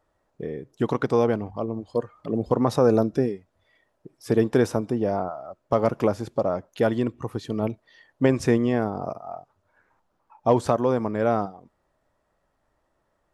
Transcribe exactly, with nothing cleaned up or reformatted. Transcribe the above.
Eh, yo creo que todavía no. A lo mejor, a lo mejor más adelante sería interesante ya pagar clases para que alguien profesional me enseñe a, a usarlo de manera